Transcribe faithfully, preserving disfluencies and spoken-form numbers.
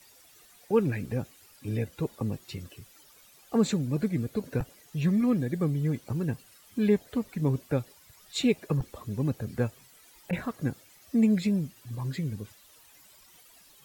ꯑꯣꯟꯂꯥꯏꯟꯗ ꯂꯦꯞꯇꯣꯞ ꯑꯃ ꯆꯦꯟꯈꯤ, ꯑꯃꯁꯨꯡ ꯃꯗꯨꯒꯤ ꯃꯇꯨꯡꯗ ꯌꯨꯝꯂꯣꯟꯅꯔꯤꯕ ꯃꯤꯑꯣꯏ ꯑꯃꯅ ꯂꯦꯞꯇꯣꯞꯀꯤ ꯃꯍꯨꯠꯇ ꯆꯦꯛ ꯑꯃ ꯐꯪꯕ ꯃꯇꯝꯗ ꯑꯩꯍꯥꯛꯅ ꯅꯤꯡꯖꯤꯡ ꯃꯥꯡꯖꯤꯡꯅꯕ